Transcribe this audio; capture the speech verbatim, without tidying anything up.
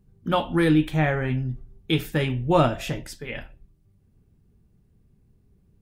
not really caring if they were Shakespeare.